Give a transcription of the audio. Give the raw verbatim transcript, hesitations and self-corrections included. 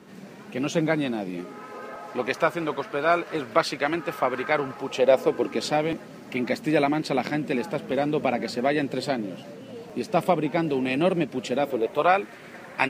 Que no se engañe nadie. Lo que está haciendo Cospedal es básicamente fabricar un pucherazo porque sabe que en Castilla-La Mancha la gente le está esperando para que se vaya en tres años. Y está fabricando un enorme pucherazo electoral a